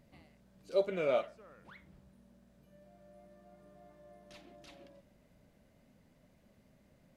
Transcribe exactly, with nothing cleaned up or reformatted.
Just open it up.